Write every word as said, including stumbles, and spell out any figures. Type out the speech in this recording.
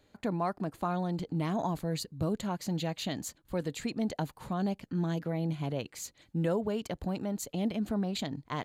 Doctor Mark McFarland now offers Botox injections for the treatment of chronic migraine headaches. No wait appointments and information at